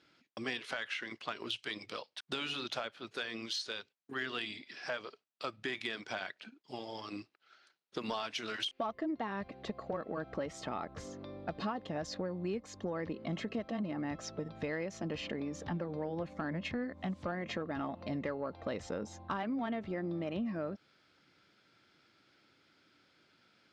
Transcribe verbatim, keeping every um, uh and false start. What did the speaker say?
a manufacturing plant was being built. Those are the type of things that really have a, a big impact on the modulars. Welcome back to Court Workplace Talks, a podcast where we explore the intricate dynamics with various industries and the role of furniture and furniture rental in their workplaces. I'm one of your many hosts.